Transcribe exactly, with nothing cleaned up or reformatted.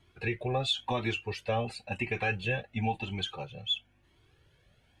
Matrícules, codis postals, etiquetatge i moltes més coses.